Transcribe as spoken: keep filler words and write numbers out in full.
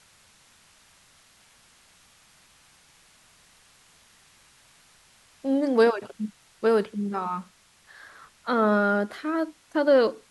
嗯，我有听，我有听到啊。呃，他他的